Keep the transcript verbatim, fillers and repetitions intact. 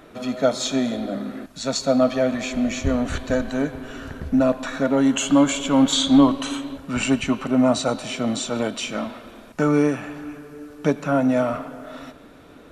wikacyjnym. Zastanawialiśmy się wtedy nad heroicznością cnót w życiu prymasa tysiąclecia. Były pytania